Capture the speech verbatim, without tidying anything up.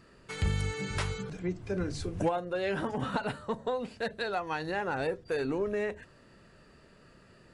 Cuando llegamos a las once de la mañana de este lunes,